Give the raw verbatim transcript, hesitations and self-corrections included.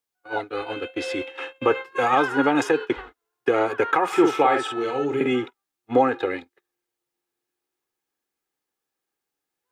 on the on the P C. But uh, as Nirvana said, the, the the curfew flights we're already monitoring.